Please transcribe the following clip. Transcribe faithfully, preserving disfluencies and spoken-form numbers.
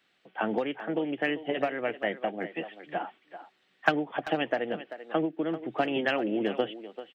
단거리 탄도미사일 세 발을 발사했다고 발표했습니다. 한국 합참에 따르면 한국군은 북한이 이날 오후 여섯 시